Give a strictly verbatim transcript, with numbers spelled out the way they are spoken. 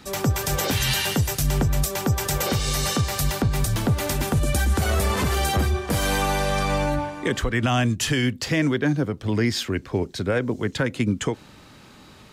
Yeah, twenty-nine to ten. We don't have a police report today, but we're taking talk.